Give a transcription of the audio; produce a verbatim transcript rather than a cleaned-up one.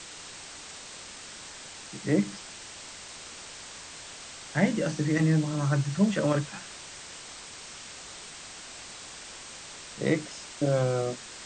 ايه عادي، اصل في يعني ما عدتهمش او ما- اكس. آه